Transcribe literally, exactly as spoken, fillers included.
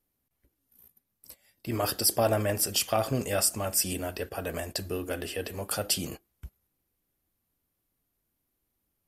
Die Macht des Parlaments entsprach nun erstmals jener der Parlamente bürgerlicher Demokratien.